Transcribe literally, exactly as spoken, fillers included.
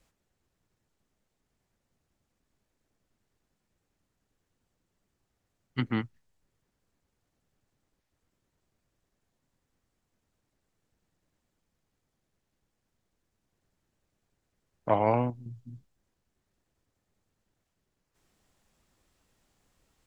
Ujú. Oh.